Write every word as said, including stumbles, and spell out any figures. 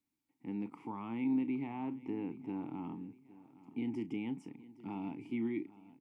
and the crying that he had, the the um, into dancing. Uh, he re-